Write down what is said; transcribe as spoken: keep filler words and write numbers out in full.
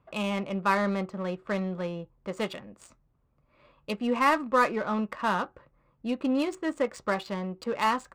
and environmentally friendly decisions. If you have brought your own cup, you can use this expression to ask